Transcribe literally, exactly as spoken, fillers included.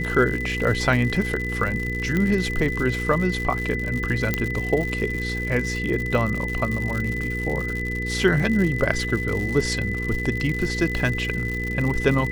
Encouraged, our scientific friend drew his papers from his pocket and presented the whole case, as he had done upon the morning before. Sir Henry Baskerville listened with the deepest attention, and with an